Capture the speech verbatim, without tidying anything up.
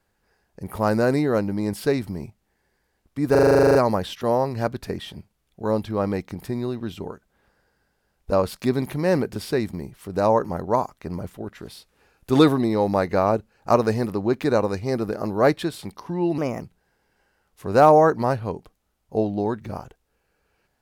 Incline thine ear unto me, and save me. Be thou my strong habitation, whereunto I may continually resort. Thou hast given commandment to save me, for thou art my rock and my fortress. Deliver me, O my God, out of the hand of the wicked, out of the hand of the unrighteous and cruel man. For thou art my hope, O Lord God.